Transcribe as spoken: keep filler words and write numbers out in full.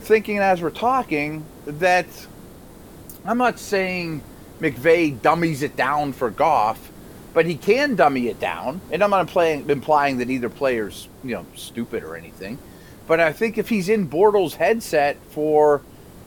thinking as we're talking that I'm not saying McVay dummies it down for Goff, but he can dummy it down. And I'm not playing, implying that either player's, you know, stupid or anything. But I think if he's in Bortles' headset for